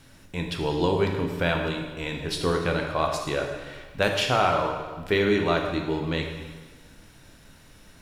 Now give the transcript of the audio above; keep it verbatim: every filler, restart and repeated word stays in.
into a low-income family in historic Anacostia, that child very likely will make